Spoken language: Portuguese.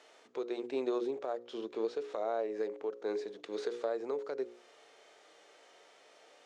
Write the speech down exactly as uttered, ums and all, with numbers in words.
poder entender os impactos do que você faz, a importância do que você faz e não ficar de...